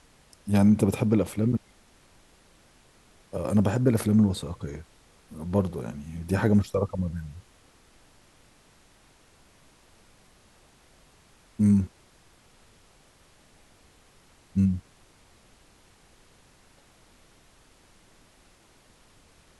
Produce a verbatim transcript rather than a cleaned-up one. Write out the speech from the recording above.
يعني انت بتحب الافلام؟ آه، انا بحب الافلام الوثائقيه برضو، يعني دي حاجه مشتركه ما بيننا. امم. امم.